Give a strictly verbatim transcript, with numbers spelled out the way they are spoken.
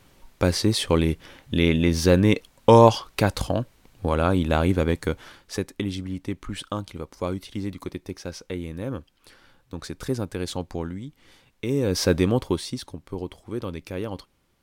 passer sur les, les, les années hors quatre ans. Voilà, il arrive avec euh, cette éligibilité plus un qu'il va pouvoir utiliser du côté de Texas A and M. Donc c'est très intéressant pour lui. Et euh, ça démontre aussi ce qu'on peut retrouver dans des carrières entre